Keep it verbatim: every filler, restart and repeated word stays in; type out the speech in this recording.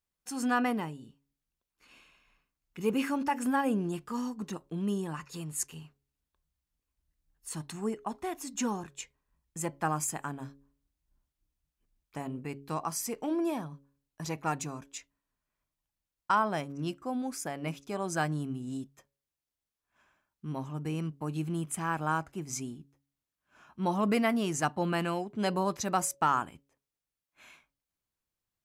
Co znamenají? Kdybychom tak znali někoho, kdo umí latinsky. Co tvůj otec, George? Zeptala se Anna. Ten by to asi uměl, řekla George. Ale nikomu se nechtělo za ním jít. Mohl by jim podivný cár látky vzít. Mohl by na něj zapomenout nebo ho třeba spálit.